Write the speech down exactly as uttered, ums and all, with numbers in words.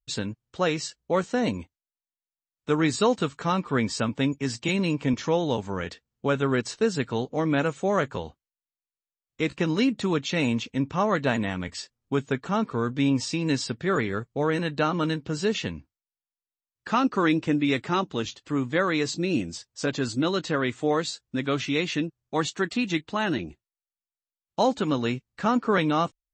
person, place, or thing. The result of conquering something is gaining control over it, whether it's physical or metaphorical. It can lead to a change in power dynamics, with the conqueror being seen as superior or in a dominant position. Conquering can be accomplished through various means, such as military force, negotiation, or strategic planning. Ultimately, conquering often